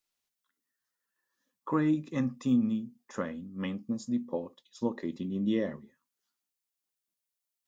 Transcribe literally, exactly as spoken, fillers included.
Craig and Tyne train maintenance depot is located in the area.